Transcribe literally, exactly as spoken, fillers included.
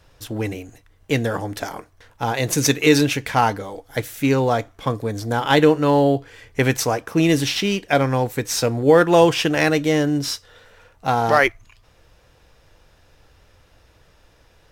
winning in their hometown. Uh, and since it is in Chicago, I feel like Punk wins. Now, I don't know if it's like clean as a sheet. I don't know if it's some Wardlow shenanigans. Uh, right.